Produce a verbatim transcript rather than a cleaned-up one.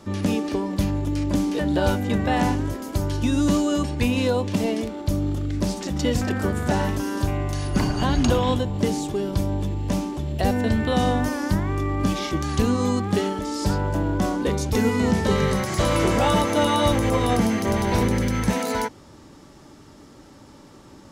people that love you back. You will be okay, statistical fact. I know that this will effing blow. We should do this, let's do this for all the world.